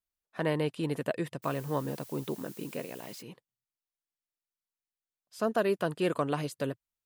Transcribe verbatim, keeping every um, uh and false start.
Häneen ei kiinnitetä yhtä paljon huomiota kuin tummempiin kerjäläisiin. Santa Ritan kirkon lähistölle